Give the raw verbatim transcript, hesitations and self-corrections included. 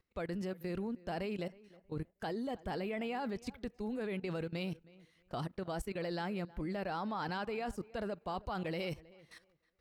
படிஞ்ச வெறும் தரையில ஒரு கல்ல தலையணையா வச்சுக்கிட்டு தூங்க வேண்டி வருமே. காட்டுவாசிகள் எல்லாம் என் புள்ள ராம அனாதையா சுத்துறத பாப்பாங்களே.